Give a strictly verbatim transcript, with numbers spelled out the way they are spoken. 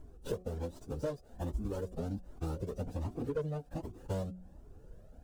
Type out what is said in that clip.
ship their hosts themselves, and it's the artist and uh, to get ten percent off, but if it doesn't have a copy. Um,